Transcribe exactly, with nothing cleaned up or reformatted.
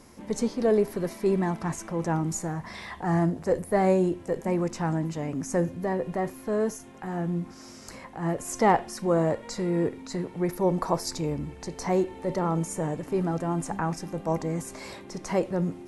Particularly for the female classical dancer, um, that they that they were challenging. So their their first um, uh, steps were to to reform costume, to take the dancer, the female dancer, out of the bodice, to take them